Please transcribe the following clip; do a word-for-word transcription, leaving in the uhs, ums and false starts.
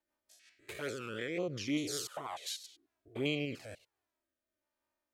Because of Jesus Christ, we need it.